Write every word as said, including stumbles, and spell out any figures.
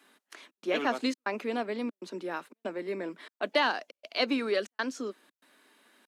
De har ikke haft lige så mange kvinder at vælge imellem, som de har haft mænd at vælge imellem. Og der er vi jo i Alternativet